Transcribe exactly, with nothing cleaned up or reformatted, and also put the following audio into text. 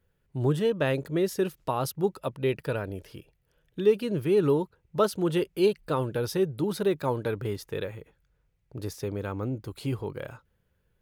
मुझे बैंक में सिर्फ पासबुक अपडेट करानी थी, लेकिन वे लोग बस मुझे एक काउंटर से दूसरे काउंटर भेजते रहे, जिससे मेरा मन दुखी हो गया।